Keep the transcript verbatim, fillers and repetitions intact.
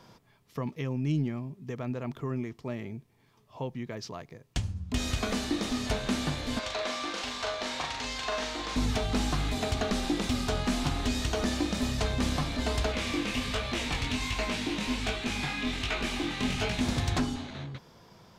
from El Nino, the band that I'm currently playing. Hope you guys like it.